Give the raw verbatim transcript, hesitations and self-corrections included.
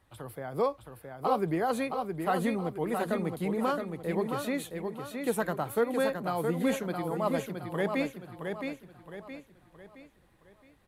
Αστροφέα εδώ, αστροφέα εδώ, αλλά δεν πειράζει, αλλά δεν πειράζει, θα γίνουμε πολλοί, θα κάνουμε κίνημα, εγώ και εσείς, εγώ και εσείς, και θα καταφέρουμε να οδηγήσουμε την ομάδα εκεί που πρέπει, πρέπει, πρέπει, πρέπει.